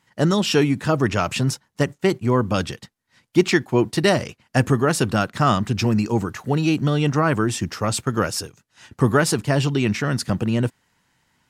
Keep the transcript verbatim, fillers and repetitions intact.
and they'll show you coverage options that fit your budget. Get your quote today at Progressive dot com to join the over twenty-eight million drivers who trust Progressive. Progressive Casualty Insurance Company and